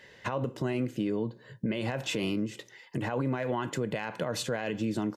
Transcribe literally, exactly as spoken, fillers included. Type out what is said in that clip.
how the playing field may have changed, and how we might want to adapt our strategies on